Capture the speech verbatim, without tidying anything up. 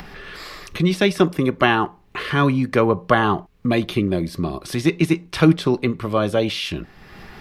Can you say something about how you go about making those marks? Is it is it total improvisation?